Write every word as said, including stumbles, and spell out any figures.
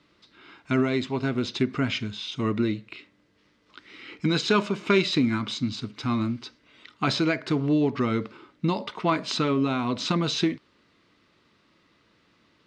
erase whatever's too precious or oblique. In the self-effacing absence of talent, I select a wardrobe not quite so loud, summer suit